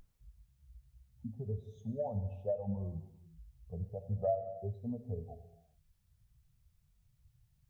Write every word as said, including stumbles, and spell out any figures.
He could have sworn his shadow moved, but he kept his eyes fixed on the table.